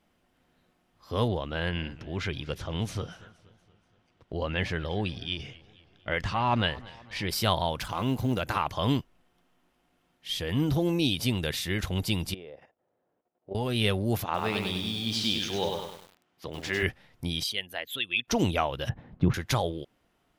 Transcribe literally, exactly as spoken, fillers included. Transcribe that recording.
和我们不是一个层次。我们是蝼蚁，而他们是笑傲长空的大鹏。神通秘境的十重境界，我也无法为你一一细说。总之，你现在最为重要的就是照我